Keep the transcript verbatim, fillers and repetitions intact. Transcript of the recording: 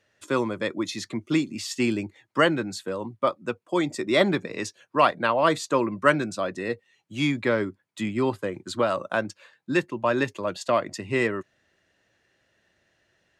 film of it, which is completely stealing Brendan's film. But the point at the end of it is, right, now I've stolen Brendan's idea, you go do your thing as well. And little by little, I'm starting to hear